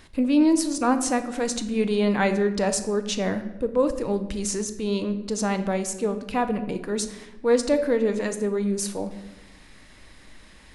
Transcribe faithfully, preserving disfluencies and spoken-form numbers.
Convenience was not sacrificed to beauty in either desk or chair, but both the old pieces, being designed by skilled cabinet makers, were as decorative as they were useful.